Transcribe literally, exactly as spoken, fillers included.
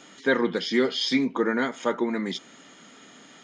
Aquesta rotació síncrona fa que una missió